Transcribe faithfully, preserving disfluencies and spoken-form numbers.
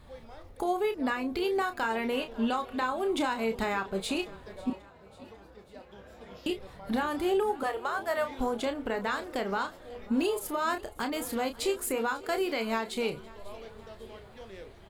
Covid નાઇન્ટીનના કારણે lockdown જાહેર થયા પછી રાંધેલું ગરમાગરમ ભોજન પ્રદાન કરવા નિસ્વાર્થ અને સ્વૈચ્છિક સેવા કરી રહ્યા છે।